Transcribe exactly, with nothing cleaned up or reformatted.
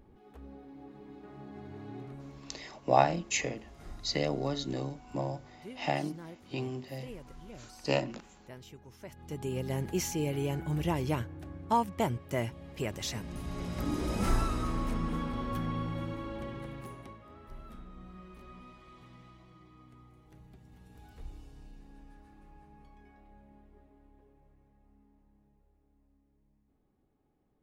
Why should there was no more hand in the den? Den tjugosjätte delen i serien om Raja av Bente Pedersen.